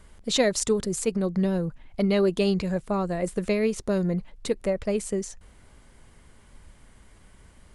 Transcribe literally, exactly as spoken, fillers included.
The sheriff's daughter signaled no, and no again to her father as the various bowmen took their places.